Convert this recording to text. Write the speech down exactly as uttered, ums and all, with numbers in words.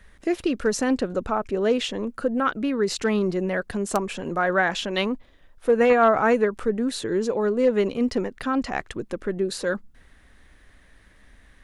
Fifty percent of the population could not be restrained in their consumption by rationing, for they are either producers or live in intimate contact with the producer.